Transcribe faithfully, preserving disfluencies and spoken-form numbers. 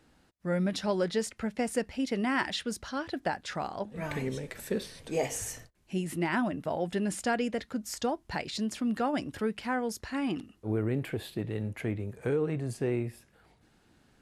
Rheumatologist Professor Peter Nash was part of that trial. Right. Can you make a fist? Yes. He's now involved in a study that could stop patients from going through Carol's pain. We're interested in treating early disease